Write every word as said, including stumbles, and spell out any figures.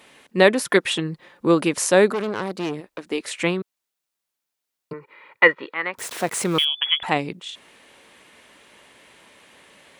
No description will give so good an idea of the extreme as the annexed facsimile page.